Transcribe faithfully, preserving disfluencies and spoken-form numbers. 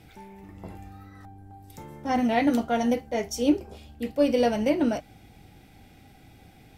பாருங்க நம்ம கலந்துக்கிட்டாச்சு. இப்போ இதில் வந்து நம்ம